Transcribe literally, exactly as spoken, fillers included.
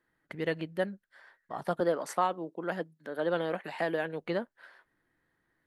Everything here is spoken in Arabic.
كبيرة جدا. أعتقد هيبقى صعب، وكل واحد غالبا هيروح لحاله يعني وكده.